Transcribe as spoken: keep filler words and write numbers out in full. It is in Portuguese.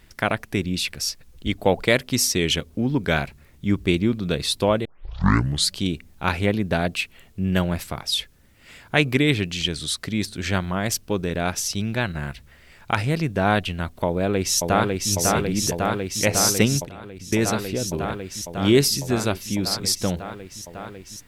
características. E qualquer que seja o lugar e o período da história, vemos que a realidade não é fácil. A Igreja de Jesus Cristo jamais poderá se enganar. A realidade na qual ela está, ela está, ela está, ela está é sempre desafiadora. E esses desafios estão